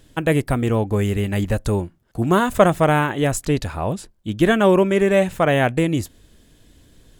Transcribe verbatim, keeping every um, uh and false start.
ndagĩka mĩrongo ĩrĩ na ithatũ. Kuma barabara ya State House, ingira na ũrũmĩrĩre bara ya Dennis